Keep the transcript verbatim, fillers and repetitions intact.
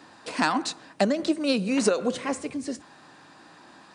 count, and then give me a user which has to consist